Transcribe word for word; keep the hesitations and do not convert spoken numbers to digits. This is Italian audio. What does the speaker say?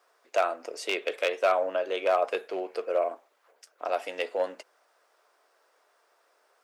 Tanto, sì, per carità uno è legato e tutto, però alla fin dei conti